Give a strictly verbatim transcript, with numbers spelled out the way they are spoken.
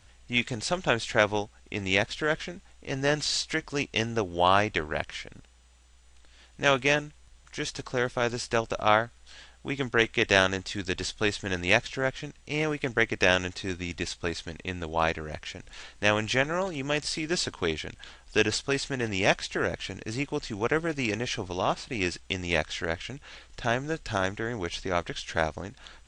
You can sometimes travel in the x direction and then strictly in the y direction. Now again, just to clarify this delta r, we can break it down into the displacement in the x direction, and we can break it down into the displacement in the y direction. Now in general, you might see this equation. The displacement in the x direction is equal to whatever the initial velocity is in the x direction, times the time during which the object's traveling,